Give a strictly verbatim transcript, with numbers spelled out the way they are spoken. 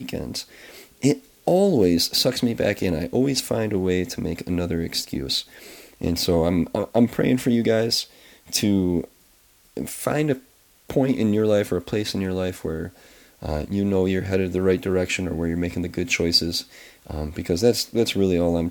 weekends. It always sucks me back in. I always find a way to make another excuse. And so I'm I'm praying for you guys to find a point in your life or a place in your life where uh, you know you're headed the right direction or where you're making the good choices, um, because that's that's really all I'm